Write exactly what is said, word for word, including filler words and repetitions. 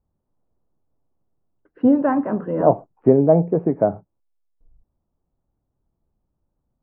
Vielen Dank, Andreas. Ja, vielen Dank, Jessica.